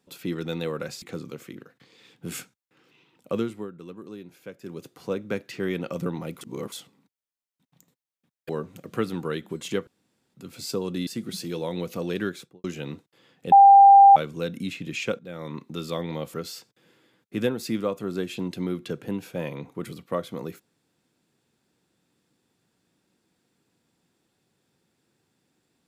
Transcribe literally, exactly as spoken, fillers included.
fever than they were at because of their fever. Others were deliberately infected with plague bacteria and other microbes. Or a prison break, which jeopardized the facility's secrecy, along with a later explosion, and led Ishii to shut down the Zongma force. He then received authorization to move to Pinfang, which was approximately